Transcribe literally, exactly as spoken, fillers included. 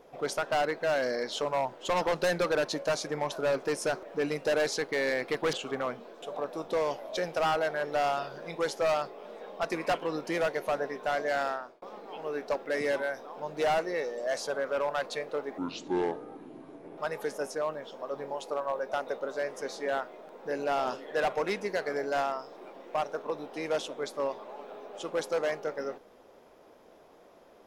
in questa carica e sono, sono contento che la città si dimostri all'altezza dell'interesse che, che questo su di noi, soprattutto centrale nella, in questa attività produttiva che fa dell'Italia uno dei top player mondiali, e essere Verona al centro di questa manifestazione, insomma, lo dimostrano le tante presenze sia della, della politica che della parte produttiva su questo, su questo evento. Che